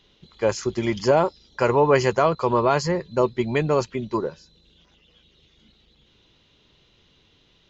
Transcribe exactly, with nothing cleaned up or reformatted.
que s'utilitzà carbó vegetal com a base del pigment de les pintures.